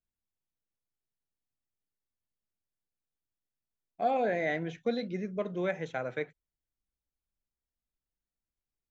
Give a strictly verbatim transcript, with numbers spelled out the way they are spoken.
اه يعني مش كل الجديد برضو وحش على فكرة.